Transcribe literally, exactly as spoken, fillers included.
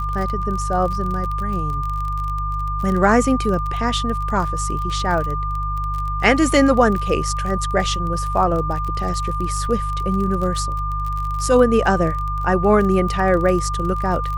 planted themselves in my brain, when, rising to a passion of prophecy, he shouted, "And as in the one case transgression was followed by catastrophe swift and universal, so in the other I warn the entire race to look out